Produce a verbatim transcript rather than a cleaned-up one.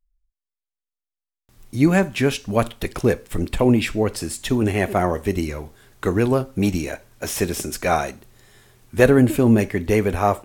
You have just watched a clip from Tony Schwartz's two and a half hour video, Guerrilla Media, A Citizen's Guide. Veteran filmmaker David Hoffman